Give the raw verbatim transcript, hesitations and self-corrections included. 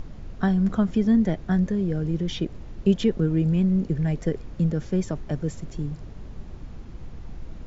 I am confident that under your leadership, Egypt will remain united in the face of adversity.